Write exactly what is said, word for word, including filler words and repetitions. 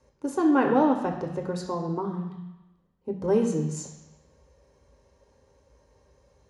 The sun might well affect a thicker skull than mine. It blazes.